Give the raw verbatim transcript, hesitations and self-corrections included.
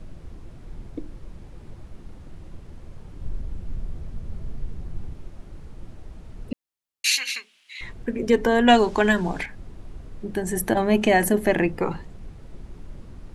Porque yo todo lo hago con amor. Entonces todo me queda súper rico.